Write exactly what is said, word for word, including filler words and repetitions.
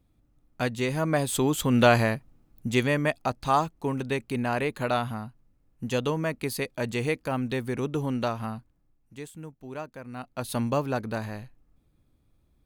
ਅਜਿਹਾ ਮਹਿਸੂਸ ਹੁੰਦਾ ਹੈ ਜਿਵੇਂ ਮੈਂ ਅਥਾਹ ਕੁੰਡ ਦੇ ਕਿਨਾਰੇ ਖੜ੍ਹਾ ਹਾਂ ਜਦੋਂ ਮੈਂ ਕਿਸੇ ਅਜਿਹੇ ਕੰਮ ਦੇ ਵਿਰੁੱਧ ਹੁੰਦਾ ਹਾਂ ਜਿਸ ਨੂੰ ਪੂਰਾ ਕਰਨਾ ਅਸੰਭਵ ਲੱਗਦਾ ਹੈ।